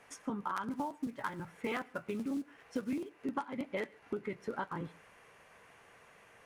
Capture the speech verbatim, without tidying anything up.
ist vom Bahnhof mit einer Fährverbindung sowie über eine Elbbrücke zu erreichen.